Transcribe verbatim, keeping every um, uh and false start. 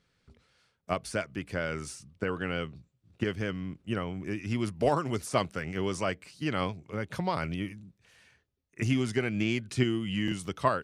upset because they were going to give him, you know, he was born with something. It was like, you know, like, come on, you, he was going to need to use the cart.